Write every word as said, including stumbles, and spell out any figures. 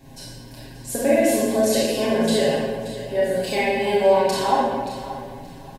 It's a very simplistic camera too. You have the carrying handle on top,